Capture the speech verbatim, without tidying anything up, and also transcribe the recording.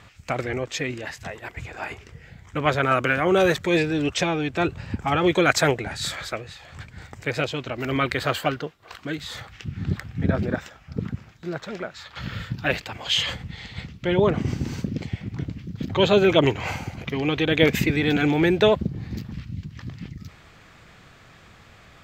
tarde-noche y ya está, ya me quedo ahí. No pasa nada, pero aún después de duchado y tal, ahora voy con las chanclas, ¿sabes? Que esa es otra, menos mal que es asfalto, ¿veis? Mirad, mirad, las chanclas, ahí estamos. Pero bueno, cosas del camino, que uno tiene que decidir en el momento.